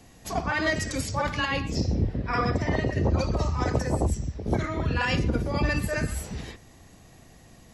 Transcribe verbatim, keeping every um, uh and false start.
So honored to spotlight our talented local artists through live performances.